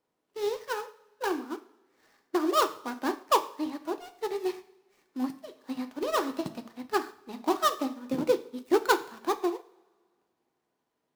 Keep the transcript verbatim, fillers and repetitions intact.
ねえは、ママママはだってあやとりするね。もしあやとりの相手してくれたら猫飯店の料理いつか食べる？